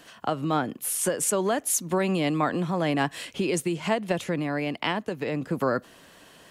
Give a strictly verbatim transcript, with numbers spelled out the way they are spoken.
of months. So let's bring in Martin Helena. He is the head veterinarian at the Vancouver